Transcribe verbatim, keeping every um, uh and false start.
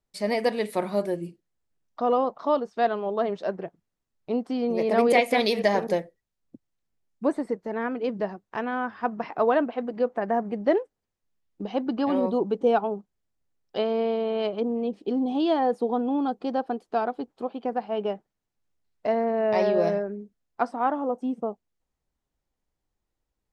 مش هنقدر للفرهدة دي. خلاص خالص فعلا والله مش قادره. انتي لا، طب انت ناويه عايز تعملي ايه في دهب تعملي؟ طيب؟ بصي يا ستي، انا هعمل ايه في دهب؟ انا حابه، اولا بحب الجو بتاع دهب جدا. بحب الجو اه. الهدوء بتاعه. آه ان ان هي صغنونه كده، فانت تعرفي تروحي كذا حاجه. ايوه. آه اسعارها لطيفه.